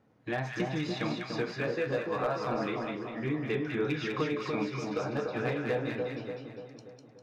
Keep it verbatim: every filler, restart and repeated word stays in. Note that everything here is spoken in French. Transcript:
L'institution se flattait d'avoir rassemblé l'une des plus riches collections d'histoire naturelle d'Amérique.